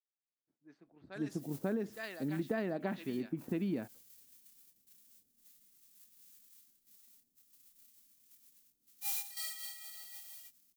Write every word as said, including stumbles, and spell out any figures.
de sucursales, de sucursales en mitad de la calle, de, de pizzerías.